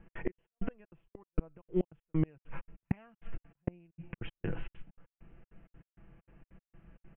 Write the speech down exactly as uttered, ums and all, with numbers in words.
It's something in the story that I don't want us to miss. Past pain persists.